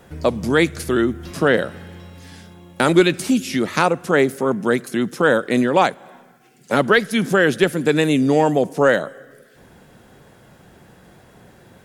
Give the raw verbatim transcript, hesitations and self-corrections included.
a breakthrough prayer. I'm going to teach you how to pray for a breakthrough prayer in your life. Now, breakthrough prayer is different than any normal prayer.